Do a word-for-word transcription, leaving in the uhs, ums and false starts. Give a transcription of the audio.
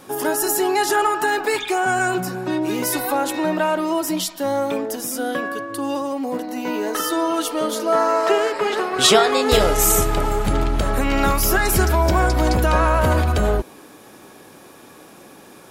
Francesinha já não tem picante, isso faz-me lembrar os instantes em que tu mordias os meus lábios. Johnny News. Não sei se vou aguentar.